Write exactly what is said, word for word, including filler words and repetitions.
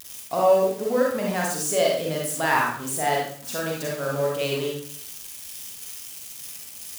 Oh, the workman has to sit in its lap, he said, turning to her more gaily.